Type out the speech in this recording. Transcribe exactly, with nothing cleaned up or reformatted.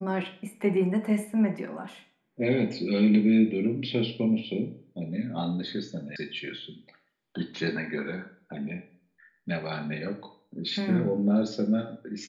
Bunlar istediğinde teslim ediyorlar. Evet, öyle bir durum söz konusu. Hani anlaşırsan seçiyorsun. Bütçene göre hani ne var ne yok. İşte Hmm. onlar sana